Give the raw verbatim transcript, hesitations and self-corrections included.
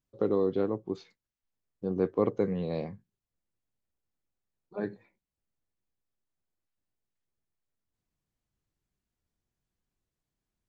pero ya lo puse. Y el deporte ni idea. Ay,